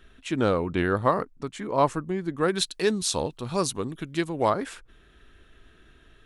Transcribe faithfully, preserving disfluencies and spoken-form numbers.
Don't you know, dear heart, that you offered me the greatest insult a husband could give a wife?